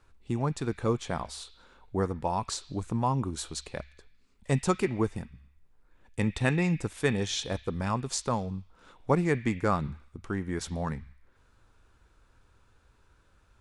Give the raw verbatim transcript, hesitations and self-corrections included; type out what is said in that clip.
He went to the coach house, where the box with the mongoose was kept, and took it with him, intending to finish at the mound of stone what he had begun the previous morning.